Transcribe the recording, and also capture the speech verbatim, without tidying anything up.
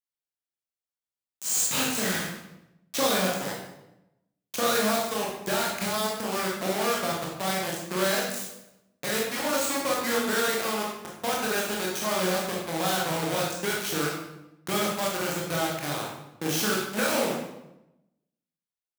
Sponsor Charlie Hustle. Charlie Hustle dot com to learn more about the finest threads. And if you want to swoop up your very own Fundamentalism Charlie Hustle collab on What's Good shirt, go to Fundamentalism dot com. The shirt known